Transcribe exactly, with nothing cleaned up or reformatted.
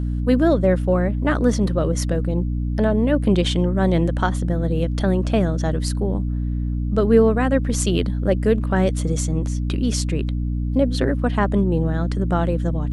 We will, therefore, not listen to what was spoken, and on no condition run in the possibility of telling tales out of school, but we will rather proceed, like good quiet citizens, to East Street, and observe what happened meanwhile to the body of the watchman.